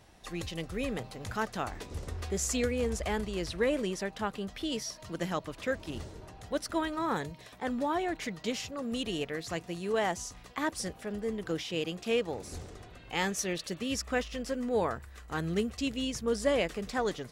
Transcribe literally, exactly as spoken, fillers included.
to reach an agreement in Qatar. The Syrians and the Israelis are talking peace with the help of Turkey. What's going on, and why are traditional mediators like the U S absent from the negotiating tables? Answers to these questions and more on Link T V's Mosaic Intelligence